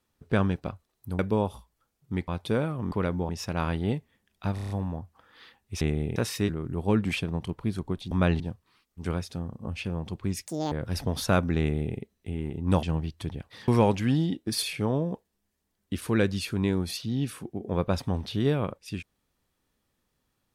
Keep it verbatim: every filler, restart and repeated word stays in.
ne permet pas. Donc d'abord mes collaborateurs, mes collaborateurs, mes salariés, avant moi. Et c'est, ça, c'est le, le rôle du chef d'entreprise au quotidien. Malien. Je reste un, un chef d'entreprise qui est responsable et, et norme, j'ai envie de te dire. Aujourd'hui, Sion, il faut l'additionner aussi, il faut, on ne va pas se mentir. Si je